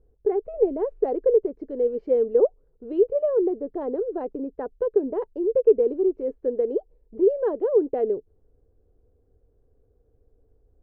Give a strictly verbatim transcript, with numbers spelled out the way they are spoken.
ప్రతి నెల సరుకులు తెచ్చుకునే విషయంలో వీధిలో ఉన్న దుకాణం వాటిని తప్పకుండా ఇంటికి డెలివరీ చేస్తుందని ధీమాగా ఉంటాను.